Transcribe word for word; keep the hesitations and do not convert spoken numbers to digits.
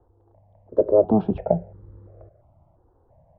Это платошечка.